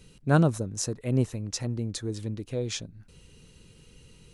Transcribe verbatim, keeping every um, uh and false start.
None of them said anything tending to his vindication.